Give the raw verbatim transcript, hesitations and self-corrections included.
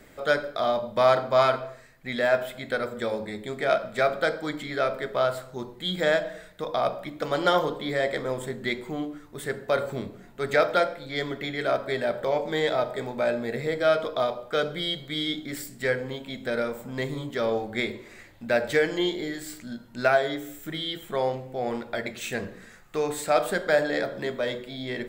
तक आप बार बार रिलैप्स की तरफ जाओगे, क्योंकि जब तक कोई चीज़ आपके पास होती है तो आपकी तमन्ना होती है कि मैं उसे देखूं, उसे परखूं। तो जब तक ये मटेरियल आपके लैपटॉप में, आपके मोबाइल में रहेगा तो आप कभी भी इस जर्नी की तरफ नहीं जाओगे। The journey is life free from porn addiction. तो सबसे पहले अपने भाई की ये